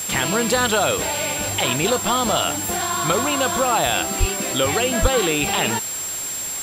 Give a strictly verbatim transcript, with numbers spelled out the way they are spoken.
Cameron Daddo, Amy La Palmer, Marina Pryor, Lorraine Bailey and